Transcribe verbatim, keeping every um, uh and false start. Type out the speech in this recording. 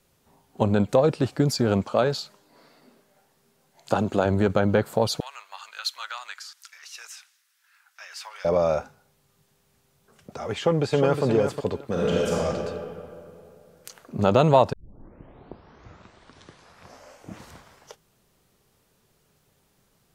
und einen deutlich günstigeren Preis, dann bleiben wir beim Back Force One und machen erstmal gar nichts. Echt jetzt? Ey, sorry, aber da habe ich schon ein bisschen schon mehr ein bisschen von dir als Produktmanager jetzt erwartet. Na dann warte.